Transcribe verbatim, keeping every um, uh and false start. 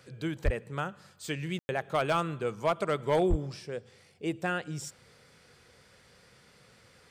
deux traitements, celui de la colonne de votre gauche étant ici.